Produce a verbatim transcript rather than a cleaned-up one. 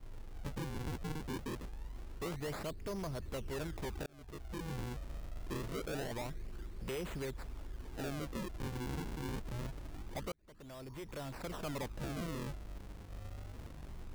ਇਸ ਦੇ ਸਭ ਤੋਂ ਮਹੱਤਵਪੂਰਨ ਖੇਤਰ ਇਸ ਤੋਂ ਇਲਾਵਾ ਦੇਸ਼ ਵਿੱਚ ਅਤੇ ਟੈਕਨੋਲੋਜੀ ਟ੍ਰਾਂਸਫਰ ਸਮਰੱਥਾ